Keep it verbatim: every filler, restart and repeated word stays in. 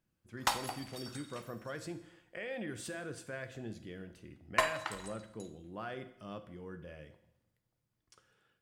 three twenty-two twenty-two for upfront pricing, and your satisfaction is guaranteed. Master Electrical will light up your day.